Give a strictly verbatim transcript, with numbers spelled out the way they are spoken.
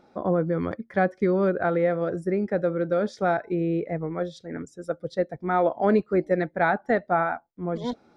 Ovo je bio moj kratki uvod, ali evo Zrinka, dobrodošla i evo možeš li nam se za početak malo, oni koji te ne prate, pa možeš